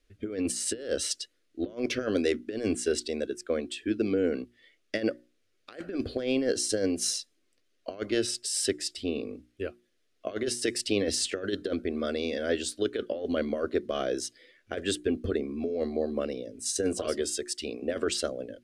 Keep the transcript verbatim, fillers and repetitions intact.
who insist long term, and they've been insisting that it's going to the moon. And I've been playing it since August sixteenth. Yeah. August sixteenth, I started dumping money, and I just look at all my market buys. I've just been putting more and more money in since awesome. August sixteenth, never selling it.